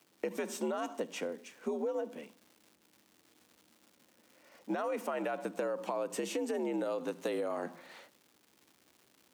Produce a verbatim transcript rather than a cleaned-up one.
If it's not the church, who will it be? Now we find out that there are politicians, and you know that they are